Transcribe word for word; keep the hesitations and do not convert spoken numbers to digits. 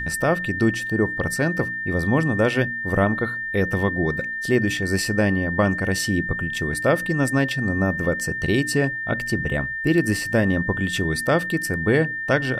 ставки до четырёх процентов и, возможно, даже в рамках этого года. Следующее заседание Банка России по ключевой ставке назначено на двадцать третье октября. Перед заседанием по ключевой ставке ЦБ также